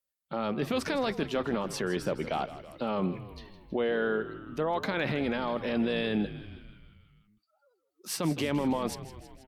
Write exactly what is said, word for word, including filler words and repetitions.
Um, it feels kind of like the Juggernaut series that we got, um, where they're all kind of hanging out, and then some Gamma monster